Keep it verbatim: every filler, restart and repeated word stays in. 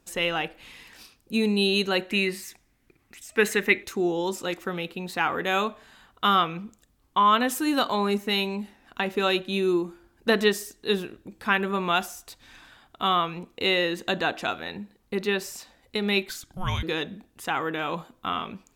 say like you need like these specific tools like for making sourdough. Um, honestly, the only thing I feel like you, that just is kind of a must, um, is a Dutch oven. It just, it makes really good sourdough. Um,